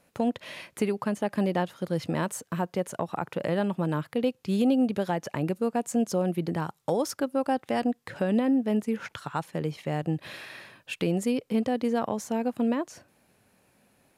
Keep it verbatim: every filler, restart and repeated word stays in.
Punkt. C D U-Kanzlerkandidat Friedrich Merz hat jetzt auch aktuell dann nochmal nachgelegt. Diejenigen, die bereits eingebürgert sind, sollen wieder ausgebürgert werden können, wenn sie straffällig werden. Stehen Sie hinter dieser Aussage von Merz?